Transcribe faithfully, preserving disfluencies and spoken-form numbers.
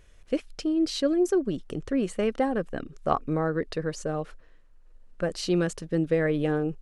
Fifteen shillings a week and three saved out of them, thought Margaret to herself. But she must have been very young.